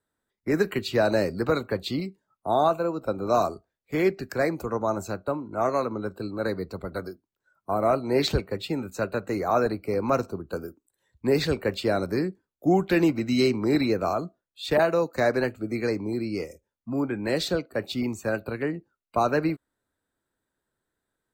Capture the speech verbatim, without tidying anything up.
எதிர்க்கட்சியான லிபரல் கட்சி ஆதரவு தந்ததால் ஹேட் கிரைம் தொடர்பான சட்டம் நாடாளுமன்றத்தில் நிறைவேற்றப்பட்டது. ஆனால் நேஷனல் கட்சி இந்த சட்டத்தை ஆதரிக்க மறுத்துவிட்டது. நேஷனல் கட்சியானது கூட்டணி விதியை மீறியதால் ஷேடோ கேபினட் விதிகளை மீறிய மூன்று நேஷனல் கட்சியின் செனட்டர்கள் பதவி